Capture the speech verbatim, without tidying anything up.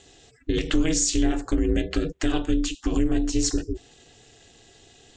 Les touristes s'y lavent comme une méthode thérapeutique pour rhumatisme.